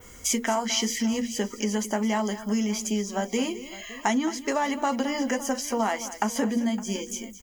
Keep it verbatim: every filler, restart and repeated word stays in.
секал счастливцев и заставлял их вылезти из воды, они успевали побрызгаться всласть, особенно дети.